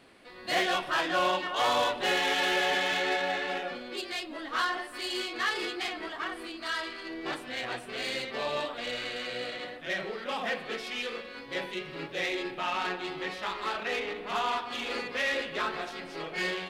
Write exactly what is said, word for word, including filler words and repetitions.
ולא חלום עובר. הנה מול הר סיני, הנה מול הר סיני, הסנה הסנה בוער. והוא לוהב בשיר, לפי גדודי בנים בשערי העיר ביד השמשונים.